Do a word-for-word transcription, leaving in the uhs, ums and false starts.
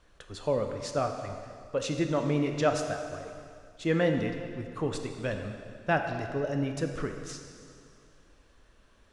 It was horribly startling, but she did not mean it just that way. She amended, with caustic venom, that little Anita Pritz.